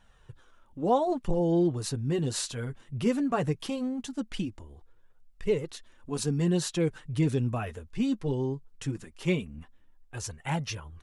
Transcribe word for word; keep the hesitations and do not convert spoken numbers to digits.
Walpole was a minister given by the king to the people. Pitt was a minister given by the people to the king as an adjunct.